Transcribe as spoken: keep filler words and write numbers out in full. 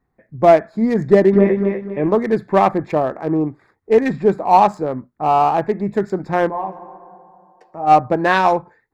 but he is getting it. And look at his profit chart. I mean, it is just awesome. Uh, I think he took some time off, uh, but now